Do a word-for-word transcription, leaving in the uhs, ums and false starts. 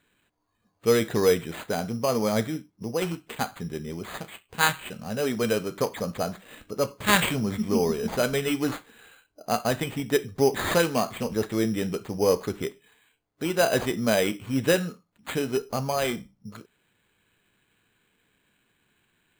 Very courageous stand. And by the way, I do the way he captained India with such passion. I know he went over the top sometimes, but the passion was glorious. I mean, he was. Uh, I think he did, brought so much, not just to Indian, but to world cricket. Be that as it may, he then to the. Am I?